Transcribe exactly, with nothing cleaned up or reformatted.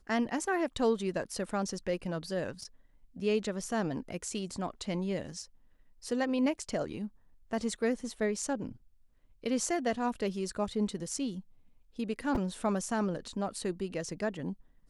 And as I have told you that Sir Francis Bacon observes, the age of a salmon exceeds not ten years, so let me next tell you that his growth is very sudden. It is said that after he is got into the sea, he becomes, from a salmonlet not so big as a gudgeon,